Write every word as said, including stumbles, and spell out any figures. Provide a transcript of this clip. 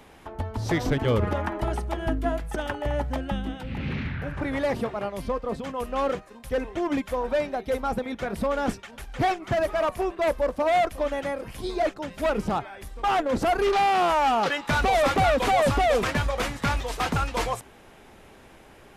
Sí, señor. Un privilegio para nosotros, un honor que el público venga, aquí hay más de mil personas. Gente de Carapungo, por favor, con energía y con fuerza. ¡Manos arriba! Brincando, todos, todos, todos, todos.